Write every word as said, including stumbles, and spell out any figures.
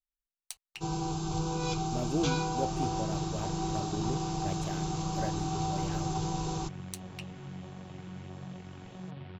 Mavul mokiko rakwar, rambulu, rachar, radiyo oyaw.